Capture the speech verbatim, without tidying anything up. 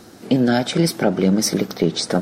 и начали с проблемы с электричеством.